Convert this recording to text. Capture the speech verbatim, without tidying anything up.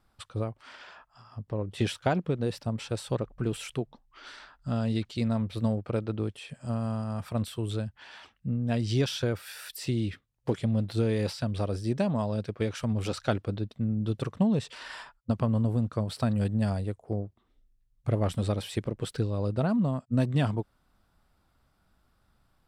сказав, про ті ж скальпи, десь там ще сорок плюс штук, які нам знову передадуть французи. Є ще в цій, поки ми до ей ес ем зараз дійдемо, але типу, якщо ми вже скальпи доторкнулись, напевно, новинка останнього дня, яку переважно зараз всі пропустили, але даремно, на днях